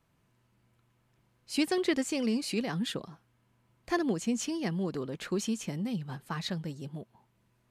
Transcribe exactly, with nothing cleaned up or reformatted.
徐增志的近邻徐良说，他的母亲亲眼目睹了除夕前那一晚发生的一幕。